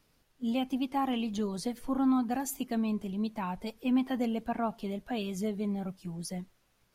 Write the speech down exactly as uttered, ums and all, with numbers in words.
Le attività religiose furono drasticamente limitate e metà delle parrocchie del paese vennero chiuse.